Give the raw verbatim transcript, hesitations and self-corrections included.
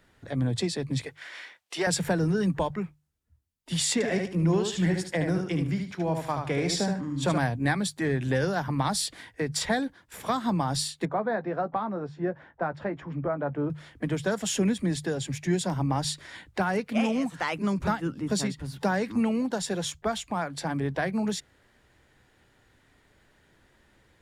af minoritetsetniske, de er altså faldet ned i en boble. De ser ikke noget som helst andet end videoer fra Gaza, mm. som er nærmest uh, lavet af Hamas. Uh, tal fra Hamas. Det kan godt være, at det er Red Barnet, der siger, at der er tre tusind børn, der er døde. Men det er jo stadig fra Sundhedsministeriet, som styrer sig af Hamas. Der er ikke ja, nogen... Altså, der er ikke nogen pålideligt. Præcis. Der er ikke nogen, der sætter spørgsmålstegn ved det. Der er ikke nogen, der siger...